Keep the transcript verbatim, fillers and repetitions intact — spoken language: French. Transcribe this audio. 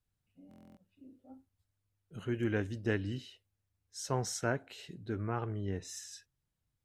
Rue de la Vidalie, Sansac-de-Marmiesse